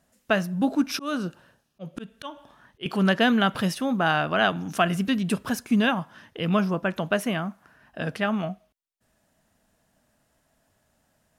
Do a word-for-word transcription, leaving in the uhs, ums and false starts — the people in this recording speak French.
passe beaucoup de choses en peu de temps et qu'on a quand même l'impression, bah voilà, enfin les épisodes ils durent presque une heure et moi je vois pas le temps passer, hein, euh, clairement.